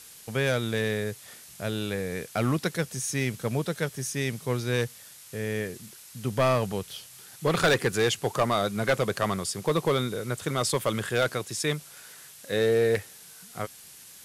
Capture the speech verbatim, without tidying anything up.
הרבה על, על עלות הכרטיסים, כמות הכרטיסים, כל זה דובר רבות. בוא נחלק את זה, יש פה כמה, נגעת בכמה נושאים. קודם כל נתחיל מהסוף על מחירי הכרטיסים.